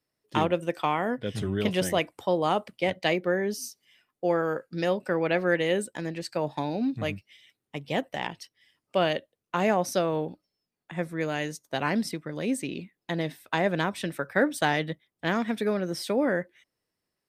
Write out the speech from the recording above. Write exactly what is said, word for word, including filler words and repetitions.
Dude, out of the car. That's a real can just thing. Like pull up, get diapers or milk or whatever it is, and then just go home. Mm-hmm. Like, I get that. But I also have realized that I'm super lazy. And if I have an option for curbside and I don't have to go into the store,